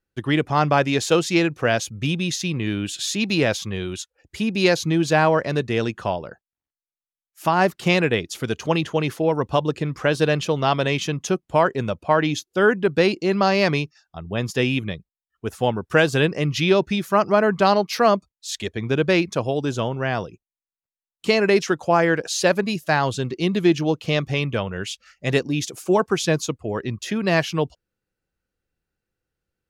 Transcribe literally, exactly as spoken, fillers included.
Agreed upon by the Associated Press, B B C News, C B S News, P B S NewsHour, and the Daily Caller. Five candidates for the twenty twenty-four Republican presidential nomination took part in the party's third debate in Miami on Wednesday evening, with former president and G O P frontrunner Donald Trump skipping the debate to hold his own rally. Candidates required seventy thousand individual campaign donors and at least four percent support in two national